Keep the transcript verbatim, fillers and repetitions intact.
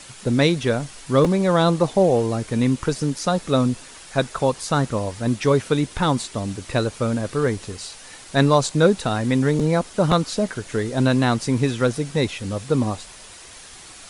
The Major, roaming around the hall like an imprisoned cyclone, had caught sight of and joyfully pounced on the telephone apparatus, and lost no time in ringing up the Hunt secretary and announcing his resignation of the master.